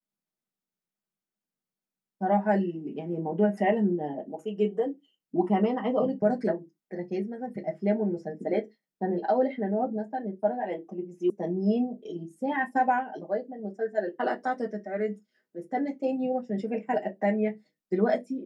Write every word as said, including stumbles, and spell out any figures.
صراحة ال يعني الموضوع فعلًا مفيد جدًا، وكمان عايزة أقول لِك برك لو تركّزي مثلًا في الأفلام والمسلسلات، كان الأول إحنا نقعد مثلًا نتفرّج على التلفزيون مستنيين الساعة سبعة لغاية ما المسلسل الحلقة بتاعته تتعرض، نستنى تاني يوم عشان نشوف الحلقة التانية، دلوقتي